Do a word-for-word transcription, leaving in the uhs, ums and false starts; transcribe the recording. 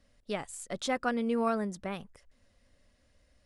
Yes, a check on a New Orleans bank.